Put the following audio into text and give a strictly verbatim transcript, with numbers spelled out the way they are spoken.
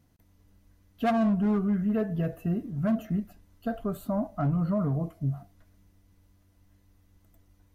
quarante-deux rue Villette Gâté, vingt-huit, quatre cents à Nogent-le-Rotrou